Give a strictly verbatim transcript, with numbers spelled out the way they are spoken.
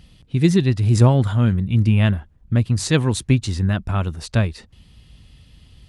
He visited his old home in Indiana, making several speeches in that part of the state.